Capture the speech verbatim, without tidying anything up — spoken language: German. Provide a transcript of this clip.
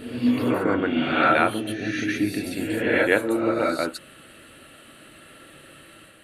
Die förmigen Ladungsunterschiede sind viel wertvoller als